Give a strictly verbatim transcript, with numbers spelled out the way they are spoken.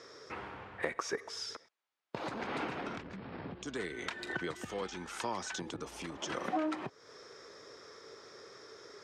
X six. Today, we are forging fast into the future.